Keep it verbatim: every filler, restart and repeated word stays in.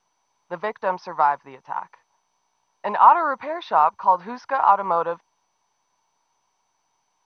The victim survived the attack. An auto repair shop called Huska Automotive